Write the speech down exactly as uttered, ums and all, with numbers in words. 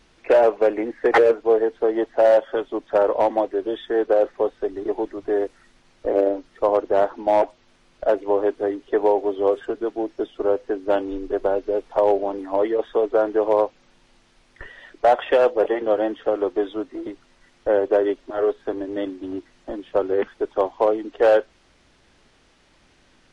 که اولین سری از واحدهای طرح زودتر آماده بشه در فاصله حدود چهارده ماه از واحدهایی که واگذار شده بود به صورت زمین به بعض از تعاونی ها یا سازنده ها. بخش اول اینا رو انشالله به زودی در یک مراسم ملی انشالله افتتاح خواهیم کرد.